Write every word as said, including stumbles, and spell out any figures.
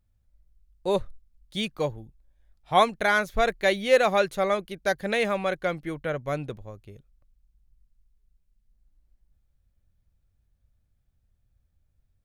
ओह की कहू, हम ट्रान्सफर कइये रहल छलहुँ कि तखनहि हमर कम्प्यूटर बन्द भऽ गेल।